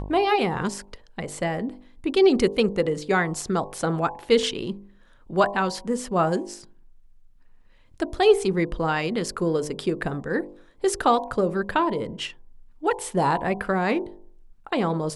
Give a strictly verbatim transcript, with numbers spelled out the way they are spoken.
"May I ask," I said, beginning to think that his yarn smelt somewhat fishy, "what house this was?" "The place," he replied, as cool as a cucumber, "is called Clover Cottage." "What's that?" I cried. I almost